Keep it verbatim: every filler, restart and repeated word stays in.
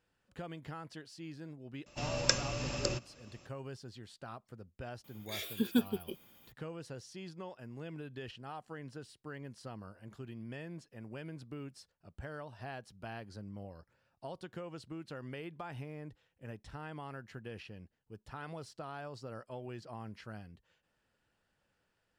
Upcoming concert season will be all about the roots, and Tecovas is your stop for the best in Western style. Tecovas has seasonal and limited edition offerings this spring and summer, including men's and women's boots, apparel, hats, bags, and more. All Tecovas boots are made by hand in a time-honored tradition with timeless styles that are always on trend.